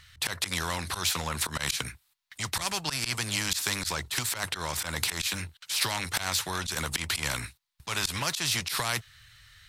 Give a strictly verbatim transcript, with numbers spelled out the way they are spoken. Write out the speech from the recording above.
protecting your own personal information. You probably even use things like two-factor authentication, strong passwords, and a V P N. But as much as you try